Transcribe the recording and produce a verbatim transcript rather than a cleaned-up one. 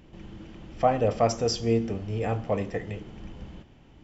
Find The fastest Way to Ngee Ann Polytechnic